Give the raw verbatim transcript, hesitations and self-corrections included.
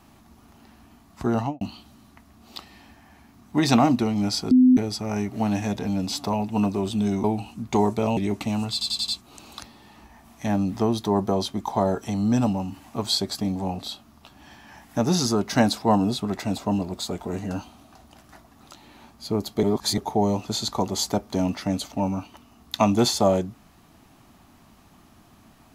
for your home. The reason I'm doing this is because I went ahead and installed one of those new doorbell video cameras, and those doorbells require a minimum of sixteen volts. Now this is a transformer. This is what a transformer looks like right here. So it's basically a coil. This is called a step-down transformer. On this side,